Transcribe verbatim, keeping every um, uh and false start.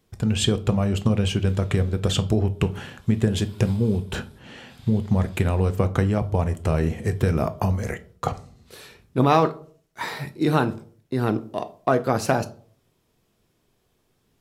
lähtenyt sijoittamaan just noiden syiden takia, mitä tässä on puhuttu, miten sitten muut, muut markkina-alueet, vaikka Japani tai Etelä-Amerikka? No mä oon ihan, ihan aikaa sääst...